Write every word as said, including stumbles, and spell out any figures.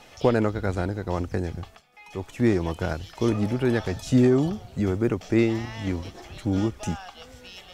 kwaneno kaka sani kaka wan Kenya ka ok chweyo makare. Koro ji duto nyaka chiew, ji bedo piny, ji chungo ti.